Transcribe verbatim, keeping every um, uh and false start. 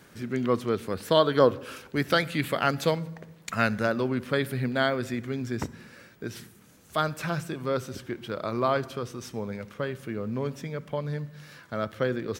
As you bring God's word for us. Father God, we thank you for Anton. And uh, Lord, we pray for him now as he brings this, this fantastic verse of Scripture alive to us this morning. I pray for your anointing upon him. And I pray that your